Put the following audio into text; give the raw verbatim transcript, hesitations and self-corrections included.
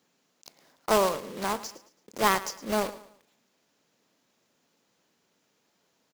Oh, not that, no.